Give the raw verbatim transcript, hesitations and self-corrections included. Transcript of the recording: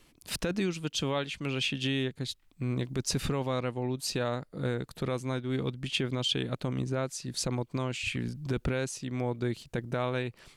Wtedy już wyczuwaliśmy, że się dzieje jakaś jakby cyfrowa rewolucja, y, która znajduje odbicie w naszej atomizacji, w samotności, w depresji młodych i tak dalej,